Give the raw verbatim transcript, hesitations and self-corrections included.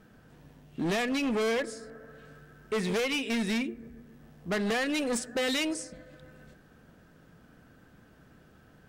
Learning words is very easy, but learning spellings